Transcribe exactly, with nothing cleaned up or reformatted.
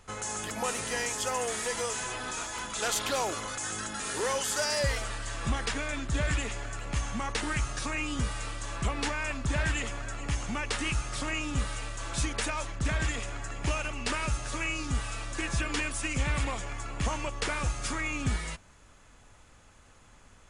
Get money games on, nigga. Let's go. Rose. My gun dirty, my brick clean. I'm riding dirty, my dick clean. She talk dirty, but her mouth clean. Bitch, I'm M C Hammer, I'm about cream.